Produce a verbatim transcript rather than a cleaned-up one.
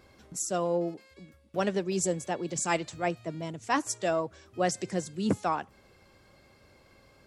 So one of the reasons that we decided to write the manifesto was because we thought